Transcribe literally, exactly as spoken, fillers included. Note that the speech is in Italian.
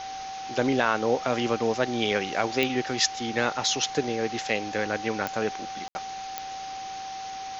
Da Milano arrivano Ranieri, Aurelio e Cristina a sostenere e difendere la neonata Repubblica.